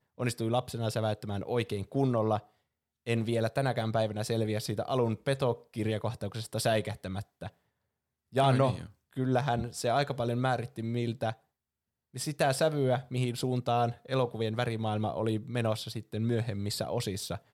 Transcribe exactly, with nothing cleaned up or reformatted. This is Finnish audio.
Onnistui lapsena säväyttämään oikein kunnolla. En vielä tänäkään päivänä selviä siitä alun petokirjakohtauksesta säikähtämättä. Ja Ai no, niin kyllähän se aika paljon määritti miltä sitä sävyä, mihin suuntaan elokuvien värimaailma oli menossa sitten myöhemmissä osissa.